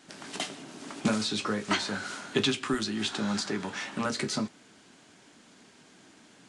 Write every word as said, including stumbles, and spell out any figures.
No, this is great, Lisa. It just proves that you're still unstable. And let's get some...